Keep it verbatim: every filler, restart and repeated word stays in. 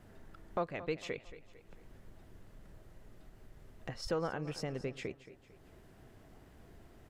Okay, okay, big tree. I still don't understand the big tree.